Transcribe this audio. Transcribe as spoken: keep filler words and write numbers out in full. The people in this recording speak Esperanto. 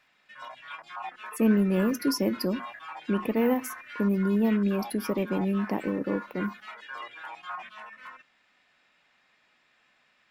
Se mi ne estus edzo, mi kredas, ke neniam mi estus reveninta Eŭropon.